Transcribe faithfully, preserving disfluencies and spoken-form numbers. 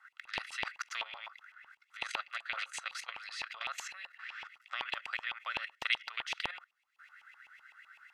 для тех, кто внезапно окажется в сложной ситуации, нам необходимо подать три точки.